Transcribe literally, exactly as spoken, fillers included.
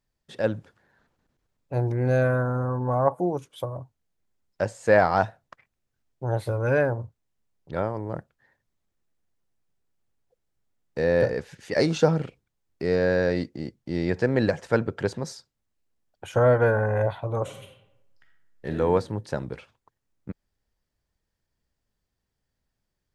مش قلب. ال- معرفوش بصراحة. الساعة. يا سلام. اه والله. آه في أي شهر آه ي- ي- يتم الاحتفال بالكريسماس؟ شهر حداشر. اللي هو اسمه ديسمبر.